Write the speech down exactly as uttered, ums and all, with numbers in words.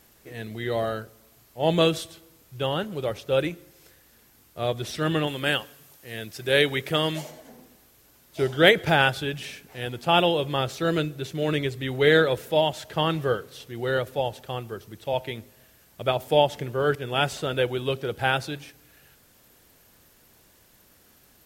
And we are almost done with our study of the Sermon on the Mount. And today we come to a great passage, and the title of my sermon this morning is Beware of False Converts. Beware of False Converts. We'll be talking about false conversion. Last Sunday we looked at a passage